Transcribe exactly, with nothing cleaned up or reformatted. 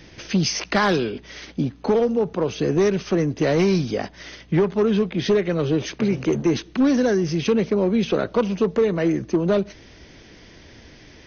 fiscal y cómo proceder frente a ella. Yo por eso quisiera que nos explique, después de las decisiones que hemos visto, la Corte Suprema y el Tribunal